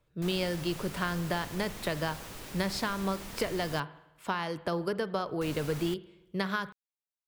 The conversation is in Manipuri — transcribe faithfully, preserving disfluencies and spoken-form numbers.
ꯃꯦꯜꯒꯤ ꯈꯨꯠꯊꯥꯡꯗ ꯅꯠꯇ꯭ꯔꯒ ꯅꯁꯥꯃꯛ ꯆꯠꯂꯒ ꯐꯥꯏꯜ ꯇꯧꯒꯗꯕ ꯑꯣꯏꯔꯕꯗꯤ ꯅꯍꯥꯛ